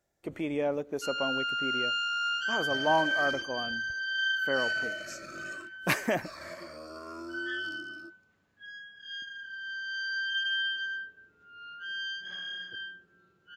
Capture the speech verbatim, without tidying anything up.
Wikipedia, I looked this up on Wikipedia. That was a long article on feral pigs.